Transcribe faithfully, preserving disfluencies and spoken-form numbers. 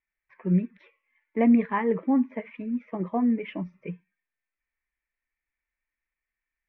Comique, l'amiral gronde sa fille sans grande méchanceté.